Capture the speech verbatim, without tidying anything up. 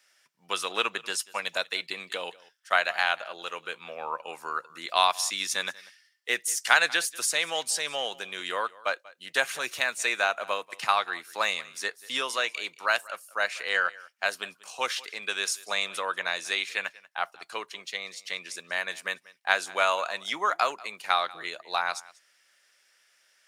was a little bit disappointed that they didn't go try to add a little bit more over the off season. It's kind of just the same old, same old in New York, but you definitely can't say that about the Calgary Flames. It feels like a breath of fresh air has been pushed into this Flames organization after the coaching change, changes in management as well. And you were out in Calgary last